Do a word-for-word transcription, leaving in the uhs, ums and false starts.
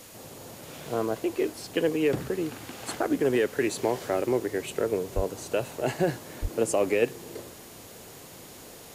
Um, I think it's going to be a pretty, it's probably going to be a pretty small crowd. I'm over here struggling with all this stuff, but it's all good.